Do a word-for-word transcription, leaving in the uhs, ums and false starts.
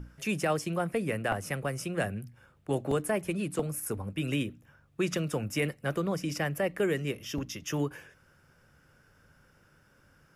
聚焦新冠肺炎的相关新闻，我国再添一宗死亡病例。卫生总监拿多诺西山在个人脸书指出，